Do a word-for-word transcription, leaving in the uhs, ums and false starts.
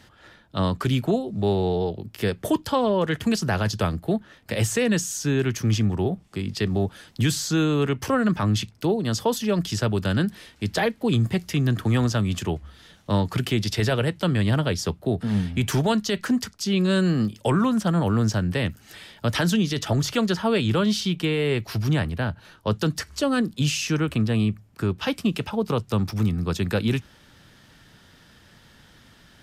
어 그리고 뭐 이렇게 포털을 통해서 나가지도 않고 그러니까 에스엔에스를 중심으로 그 이제 뭐 뉴스를 풀어내는 방식도 그냥 서술형 기사보다는 짧고 임팩트 있는 동영상 위주로 어 그렇게 이제 제작을 했던 면이 하나가 있었고 음. 이 두 번째 큰 특징은 언론사는 언론사인데 어, 단순히 이제 정치, 경제, 사회 이런 식의 구분이 아니라 어떤 특정한 이슈를 굉장히 그 파이팅 있게 파고들었던 부분이 있는 거죠. 그러니까 이를